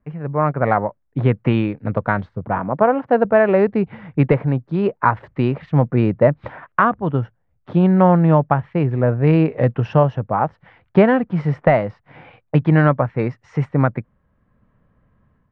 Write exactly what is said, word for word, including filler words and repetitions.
δεν μπορώ να καταλάβω γιατί να το κάνεις αυτό το πράγμα. Παρ' όλα αυτά εδώ πέρα λέει ότι η τεχνική αυτή χρησιμοποιείται από τους κοινωνιοπαθείς, δηλαδή ε, τους sociopaths και ναρκισσιστές. Οι κοινωνιοπαθείς συστηματικά